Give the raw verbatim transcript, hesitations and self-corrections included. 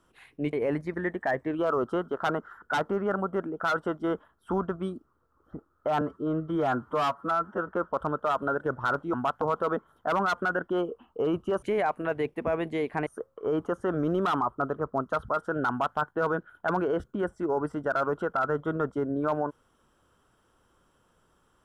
নিচে eligibility criteria রয়েছে, যেখানে ক্রাইটেরিয়ার মধ্যে লেখা হচ্ছে যে শুড বি অ্যান ইন্ডিয়ান। তো আপনাদেরকে প্রথমে তো আপনাদেরকে ভারতীয় নাম্বার হতে হবে এবং আপনাদেরকে এইচএসে আপনারা দেখতে পাবেন যে এখানে এইচএসে মিনিমাম আপনাদেরকে পঞ্চাশ পার্সেন্ট নাম্বার থাকতে হবে এবং এসটি এসসি ওবিসি যারা রয়েছে তাদের জন্য যে নিয়ম